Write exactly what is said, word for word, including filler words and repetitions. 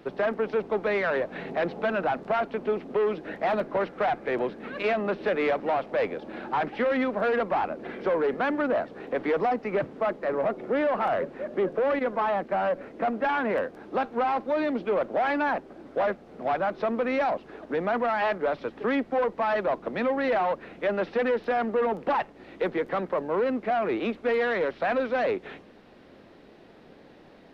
the San Francisco Bay Area and spend it on prostitutes, booze, and, of course, crap tables in the city of Las Vegas. I'm sure you've heard about it. So remember this. If you'd like to get fucked and hooked real hard before you buy a car, come down here. Let Ralph Williams do it. Why not? Why, why not somebody else? Remember, our address is three forty-five El Camino Real in the city of San Bruno. But if you come from Marin County, East Bay Area, San Jose,